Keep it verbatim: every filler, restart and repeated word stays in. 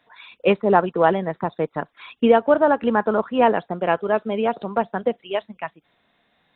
es el habitual en estas fechas. Y de acuerdo a la climatología, las temperaturas medias son bastante frías en casi